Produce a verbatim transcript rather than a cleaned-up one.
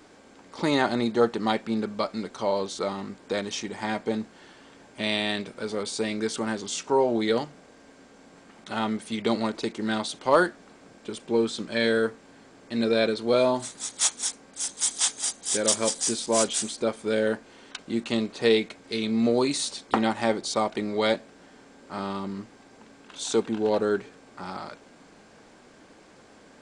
clean out any dirt that might be in the button to cause um, that issue to happen. And as I was saying, this one has a scroll wheel. Um, if you don't want to take your mouse apart, just blow some air into that as well. That'll help dislodge some stuff there. You can take a moist, do not have it sopping wet, um, soapy watered uh,